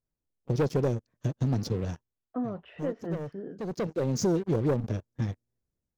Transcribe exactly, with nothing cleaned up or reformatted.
我就觉得很很满足了。哦，确实是这个重点是有用的，哎。